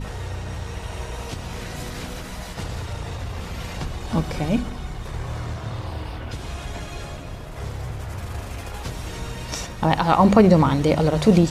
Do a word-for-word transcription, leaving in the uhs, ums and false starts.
Okay. Vabbè, allora, ho un po' di domande. Allora, tu dici